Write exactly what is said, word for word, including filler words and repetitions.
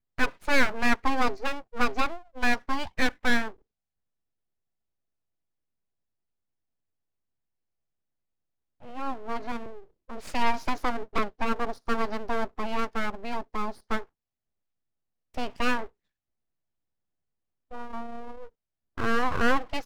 अच्छा, मापे वजन, वजन मापे apa? यो वजन उससे ऐसा शब्द बनता है, पर उसका वजन तो होता है, आकार भी होता है उसका। ठीक है, और किस